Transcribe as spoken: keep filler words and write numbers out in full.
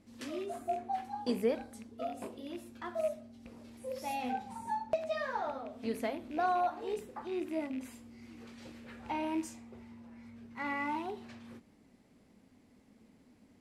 Is. Is it? Is is upstairs. You say? No, it isn't. And I